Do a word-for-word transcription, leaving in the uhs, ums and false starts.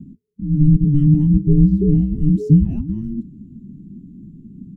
With the man behind the boards as well, M C Archive.